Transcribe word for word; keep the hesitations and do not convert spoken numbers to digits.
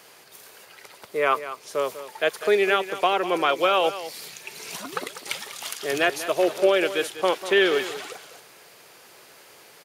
Yeah, so that's cleaning out the bottom of my well. And that's the whole point of this pump too, is